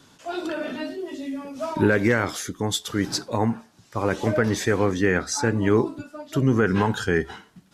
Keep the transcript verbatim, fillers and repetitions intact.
La gare fut construite en par la compagnie ferroviaire Sanyo, tout nouvellement créée.